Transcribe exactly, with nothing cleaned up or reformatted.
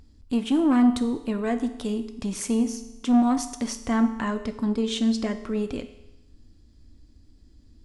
If you want to eradicate disease, you must stamp out the conditions that breed it.